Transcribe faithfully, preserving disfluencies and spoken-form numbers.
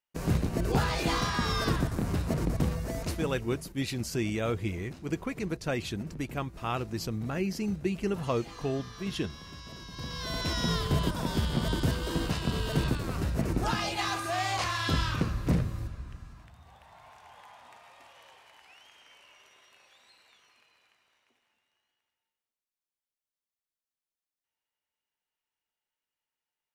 Bill Edwards, Vision C E O here, with a quick invitation to become part of this amazing beacon of hope called Vision.